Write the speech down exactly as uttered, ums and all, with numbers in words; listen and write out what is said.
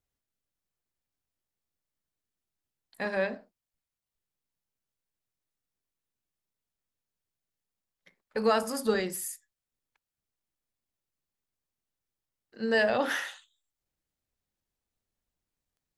Aham. Eu gosto dos dois. Não.